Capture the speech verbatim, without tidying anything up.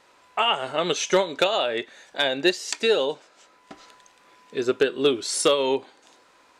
ah, I'm a strong guy, and this still is a bit loose. So